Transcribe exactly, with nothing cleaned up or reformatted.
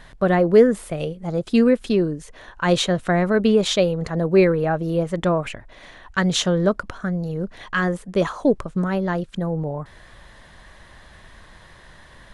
But I will say that if you refuse, I shall forever be ashamed and aweary of ye as a daughter, and shall look upon you as the hope of my life no more.